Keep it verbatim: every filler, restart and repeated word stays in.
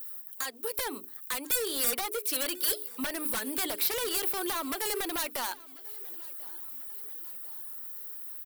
అద్భుతం! అంటే ఈ ఏడాది చివరికి మనం వంద లక్షల ఇయర్ ఫోన్లు అమ్మగలమన్నమాట.